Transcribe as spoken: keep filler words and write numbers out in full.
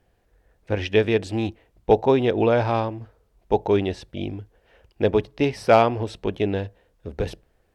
Verš devět zní: Pokojně uléhám, pokojně spím, neboť ty sám, Hospodine, v bezpečí